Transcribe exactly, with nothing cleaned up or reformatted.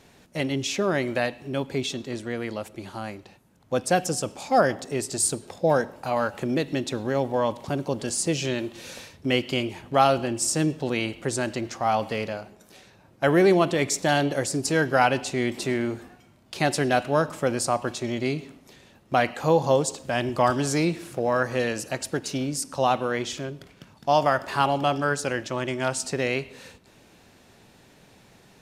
and ensuring that no patient is really left behind. What sets us apart is to support our commitment to real-world clinical decision-making rather than simply presenting trial data. I really want to extend our sincere gratitude to Cancer Network for this opportunity, my co-host Ben Garmezy for his expertise, collaboration, all of our panel members that are joining us today,